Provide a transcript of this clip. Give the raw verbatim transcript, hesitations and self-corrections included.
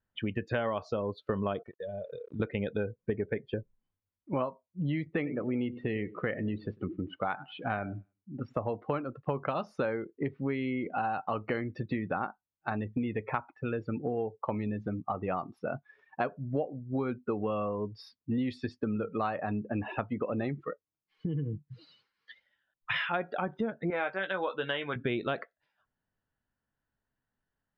should we deter ourselves from like uh, looking at the bigger picture? Well, you think that we need to create a new system from scratch. Um, that's the whole point of the podcast. So if we uh, are going to do that, and if neither capitalism or communism are the answer, uh, what would the world's new system look like? And, and have you got a name for it? I, I don't. Yeah, I don't know what the name would be. Like,